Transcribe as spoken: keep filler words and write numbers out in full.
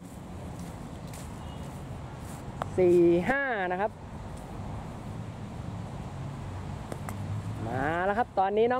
สี่ห้านะครับมาแล้วครับตอนนี้น้อง